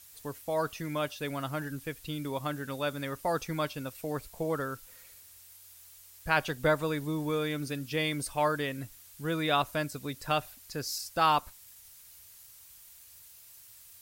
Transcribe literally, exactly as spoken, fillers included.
were far too much. They went one fifteen to one eleven. They were far too much in the fourth quarter. Patrick Beverley, Lou Williams, and James Harden really offensively tough to stop.